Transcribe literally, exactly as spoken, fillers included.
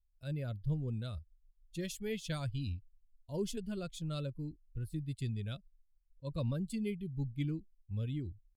అని అర్థం ఉన్న చష్మే షాహీ ఔషధ లక్షణాలకు ప్రసిద్ధి చెందిన ఒక మంచినీటి బుగ్గిలు మరియు